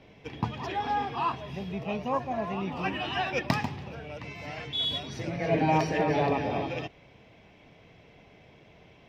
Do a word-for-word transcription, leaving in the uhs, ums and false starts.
Defence हो कर रही थी।